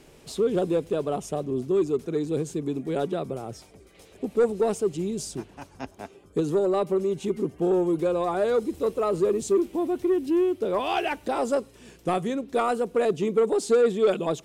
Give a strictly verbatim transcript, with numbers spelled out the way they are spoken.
O senhor já deve ter abraçado uns dois ou três ou recebido um punhado de abraço. O povo gosta disso. Eles vão lá para mentir para o povo, e ah, eu que estou trazendo isso aí, o povo acredita. Olha a casa, tá vindo casa, predinho para vocês, viu? É nós